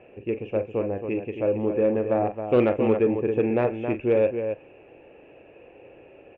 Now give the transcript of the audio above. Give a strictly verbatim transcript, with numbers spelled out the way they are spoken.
یک کشور سنتی، یک کشور مدرن و سنت و مدرنیته چه نقشی توی